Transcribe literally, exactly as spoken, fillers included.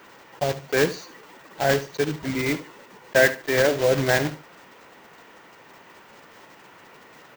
of this, I still believe that there were men